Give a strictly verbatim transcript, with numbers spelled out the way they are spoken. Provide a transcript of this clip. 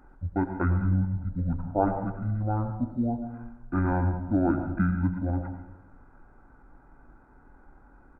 but I knew people who tried taking E lines before, and so I gave this one a try.